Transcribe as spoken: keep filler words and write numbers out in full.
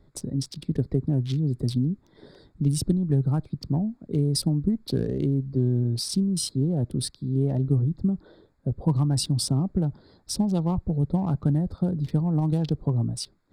Institute of Technology aux États-Unis. Il est disponible gratuitement et son but est de s'initier à tout ce qui est algorithme, programmation simple, sans avoir pour autant à connaître différents langages de programmation.